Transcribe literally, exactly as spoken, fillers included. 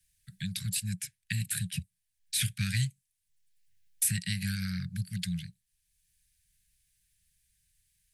une trottinette électrique sur Paris, c'est égal à beaucoup de danger.